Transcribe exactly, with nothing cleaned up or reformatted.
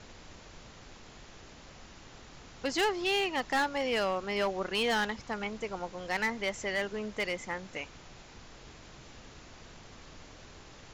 Pues yo bien acá medio, medio aburrida, honestamente, como con ganas de hacer algo interesante.